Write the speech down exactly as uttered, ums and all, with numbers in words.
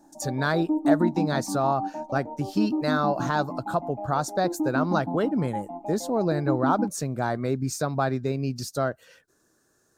Tonight, everything I saw, like the Heat now have a couple prospects that I'm like, wait a minute, this Orlando Robinson guy may be somebody they need to start